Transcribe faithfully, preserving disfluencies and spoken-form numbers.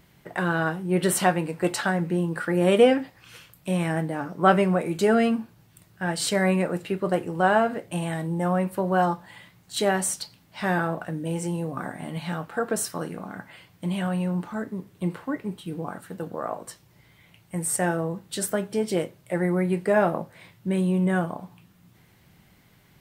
uh, you're just having a good time being creative and uh, loving what you're doing, uh, sharing it with people that you love, and knowing full well just how amazing you are and how purposeful you are and how you important, important you are for the world. And so, just like Digit, everywhere you go, may you know